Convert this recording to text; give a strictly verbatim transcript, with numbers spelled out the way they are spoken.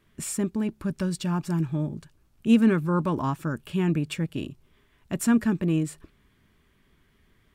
simply put those jobs on hold. Even a verbal offer can be tricky. At some companies,